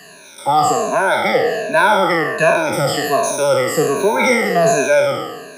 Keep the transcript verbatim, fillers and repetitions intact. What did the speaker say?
Awesome. All right, good. Now we're going to definitely test your flexibility. So before we get into the message, I have a